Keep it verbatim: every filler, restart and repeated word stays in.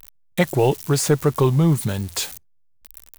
Equal reciprocal movement.